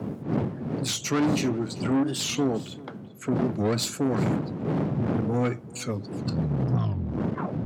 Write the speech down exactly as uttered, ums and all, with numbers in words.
The stranger withdrew his sword from the boy's forehead, and the boy felt it.